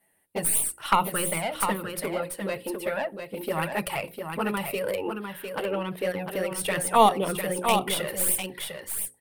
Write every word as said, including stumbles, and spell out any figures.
is halfway it's there, halfway to, to, work, to working to through work, it. Working if you're like, okay, if you're like, what okay, am I feeling? What am I feeling? I don't know what I'm feeling. I'm feeling stressed. Oh, no, I'm feeling anxious. Anxious.